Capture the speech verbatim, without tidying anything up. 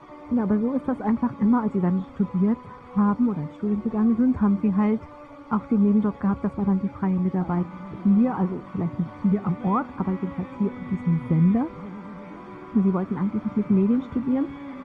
Ja, aber so ist das einfach immer, als sie dann studiert haben oder ins Studium gegangen sind, haben sie halt auch den Nebenjob gehabt, das war dann die freie Mitarbeit hier, also vielleicht nicht hier am Ort, aber jedenfalls hier in diesem Sender. Und sie wollten eigentlich nicht mit Medien studieren,